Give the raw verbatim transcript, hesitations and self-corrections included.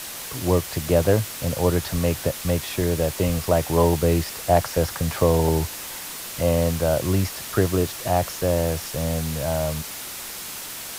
work together in order to make that make sure that things like role-based access control and uh, least privileged access and um,